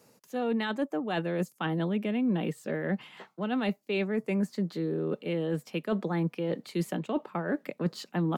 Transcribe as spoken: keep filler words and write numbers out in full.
So now that the weather is finally getting nicer, one of my favorite things to do is take a blanket to Central Park, which I'm